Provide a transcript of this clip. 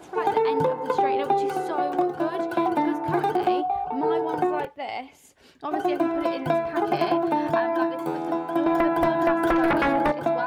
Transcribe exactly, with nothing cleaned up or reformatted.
at the end of the straightener, which is so good, because currently my one's like this. Obviously I can put it in this packet, um, like this, but the, the plastic like this as well.